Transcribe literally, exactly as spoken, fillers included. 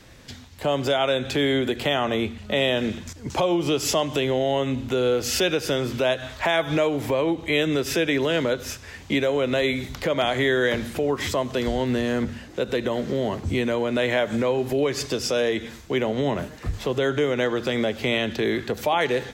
comes out into the county and imposes something on the citizens that have no vote in the city limits, you know, and they come out here and force something on them that they don't want, you know, and they have no voice to say, we don't want it. So they're doing everything they can to, to fight it.